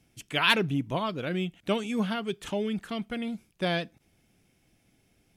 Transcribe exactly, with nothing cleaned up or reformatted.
He's got to be bothered. I mean, don't you have a towing company that